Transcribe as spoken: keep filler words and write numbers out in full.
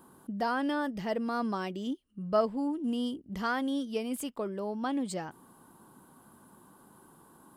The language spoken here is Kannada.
ದಾನ ಧರ್ಮ ಮಾಡಿ ಬಹು ನಿ ಧಾನಿ ಎನಿಸಿಕೊಳ್ಳೊ ಮನುಜ